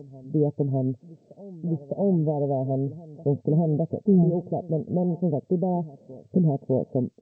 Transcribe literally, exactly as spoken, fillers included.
vet om han visste om vad det var han, som skulle hända. Så det är oklart, men, men som sagt, det är bara de här två som